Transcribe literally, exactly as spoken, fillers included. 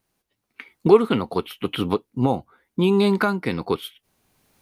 ゴルフのコツとツボも人間関係のコツ